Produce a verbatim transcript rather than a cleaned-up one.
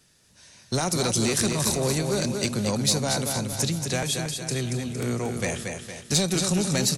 Laten we dat liggen, dan gooien we een economische waarde van drieduizend triljoen euro weg. Er zijn natuurlijk genoeg mensen